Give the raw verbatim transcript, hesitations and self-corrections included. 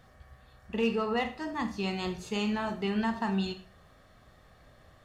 Rigoberto nació en el seno de una familia